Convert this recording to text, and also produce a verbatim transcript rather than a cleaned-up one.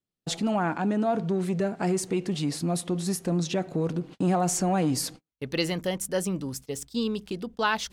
Acho que não há a menor dúvida a respeito disso. Nós todos estamos de acordo em relação a isso. Representantes das indústrias química e do plástico